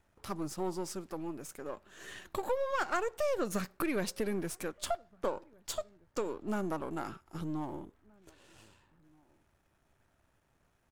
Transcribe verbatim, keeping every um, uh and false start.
多分想像すると思うんですけど、ここもまあある程度ざっくりはしてるんですけど、ちょっとちょっとなんだろうな、あの